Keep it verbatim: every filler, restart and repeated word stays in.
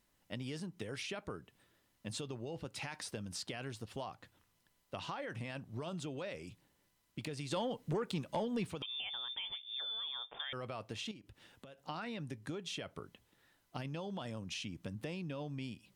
and he isn't their shepherd. And so the wolf attacks them and scatters the flock. The hired hand runs away because he's on, working only for the about the sheep. But I am the good shepherd. I know my own sheep, and they know me.